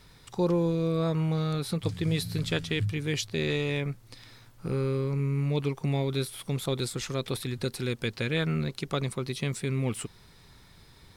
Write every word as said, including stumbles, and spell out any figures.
Scorul, am, sunt optimist în ceea ce privește modul cum, au des, cum s-au desfășurat ostilitățile pe teren, echipa din Fălticeni fiind mult sub.